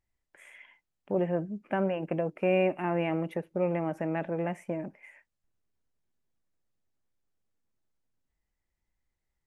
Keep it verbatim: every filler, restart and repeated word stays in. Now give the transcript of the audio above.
Por eso también creo que había muchos problemas en las relaciones.